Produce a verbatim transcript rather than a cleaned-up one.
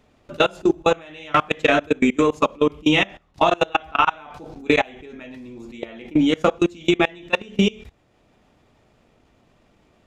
दस से ऊपर मैंने यहाँ पे चैनल पे वीडियो अपलोड की हैं और लगातार आपको पूरे आईपीएल मैंने न्यूज दिया है, लेकिन ये सब तो चीजें मैंने करी थी